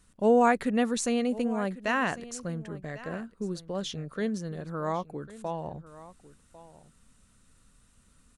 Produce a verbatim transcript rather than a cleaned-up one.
"Oh, I could never say anything oh, like that," exclaimed like Rebecca, that, who was blushing crimson at her awkward fall.